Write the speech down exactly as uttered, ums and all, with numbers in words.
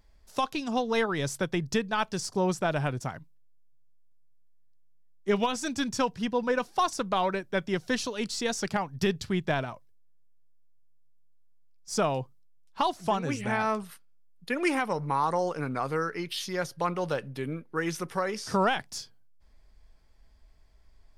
fucking hilarious that they did not disclose that ahead of time. It wasn't until people made a fuss about it that the official H C S account did tweet that out. So, how fun didn't is we that? Have, didn't we have a model in another H C S bundle that didn't raise the price? Correct.